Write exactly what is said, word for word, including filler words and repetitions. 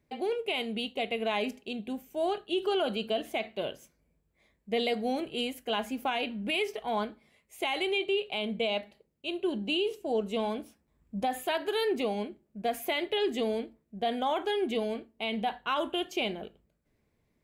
lagoon can be categorized into four ecological sectors. The lagoon is classified based on salinity and depth into these four zones: the southern zone, the central zone, the northern zone, and the outer channel.